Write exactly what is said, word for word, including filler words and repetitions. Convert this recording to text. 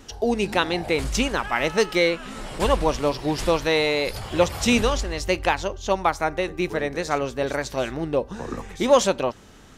únicamente en China. Parece que, bueno, pues los gustos de los chinos, en este caso, son bastante diferentes a los del resto del mundo. ¿Y vosotros?